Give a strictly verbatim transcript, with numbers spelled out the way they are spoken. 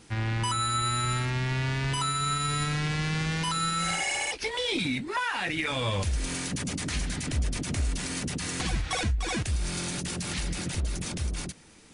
It's me, Mario!